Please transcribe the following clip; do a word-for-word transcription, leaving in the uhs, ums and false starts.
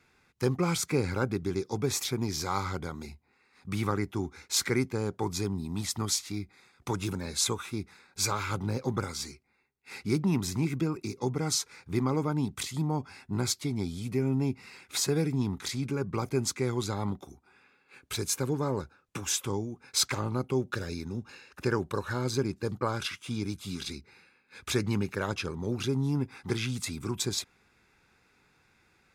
Templářské hrady byly obestřeny záhadami. Bývaly tu skryté podzemní místnosti, podivné sochy, záhadné obrazy. Jedním z nich byl i obraz vymalovaný přímo na stěně jídelny v severním křídle Blatenského zámku. Představoval pustou, skalnatou krajinu, kterou procházeli templářští rytíři. Před nimi kráčel mouřenín, držící v ruce